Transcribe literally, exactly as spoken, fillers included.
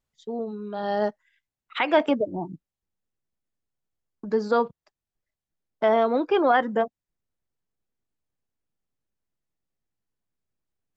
سوم آه، حاجة كده يعني. بالظبط. آه، ممكن وردة.